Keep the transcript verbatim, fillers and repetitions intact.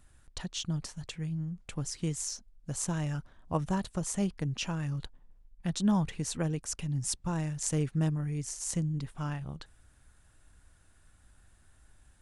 Touch not that ring, 'twas his, the sire of that forsaken child, and naught his relics can inspire save memories sin defiled.